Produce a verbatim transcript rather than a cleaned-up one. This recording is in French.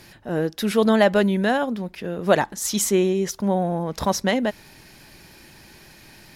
euh, toujours dans la bonne humeur. Donc euh, voilà, si c'est ce qu'on transmet... Bah...